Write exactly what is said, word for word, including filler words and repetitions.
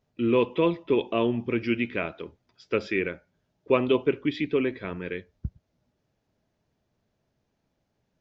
L'ho tolto a un pregiudicato, stasera, quando ho perquisito le camere.